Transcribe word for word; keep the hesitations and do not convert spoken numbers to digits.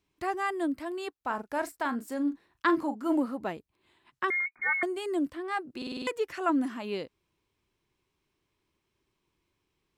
नोंथाङा नोंथांनि पार्कार स्टान्टजों आंखौ गोमोहोबाय। आं सानदोंमोन दि नोंथाङा बेबादि खालामनो हायो।